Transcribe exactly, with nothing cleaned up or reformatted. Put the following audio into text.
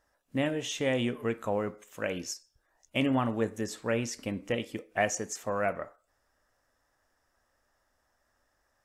Never share your recovery phrase. Anyone with this phrase can take your assets forever.